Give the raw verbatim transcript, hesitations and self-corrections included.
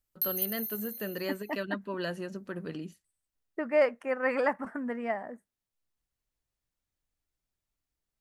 Tonina, entonces tendrías de que una población súper feliz. ¿Tú qué, qué regla pondrías?